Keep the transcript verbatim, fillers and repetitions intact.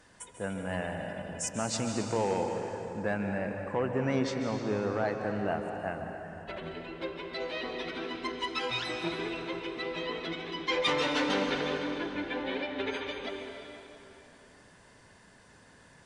then uh, smashing the ball, then uh, coordination of the right and left hand.